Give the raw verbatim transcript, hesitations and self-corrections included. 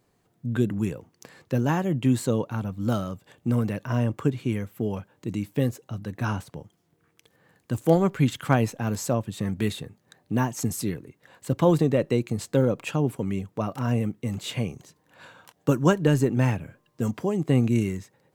goodwill. The latter do so out of love, knowing that I am put here for the defense of the gospel. The former preach Christ out of selfish ambition, not sincerely, supposing that they can stir up trouble for me while I am in chains. But what does it matter? The important thing is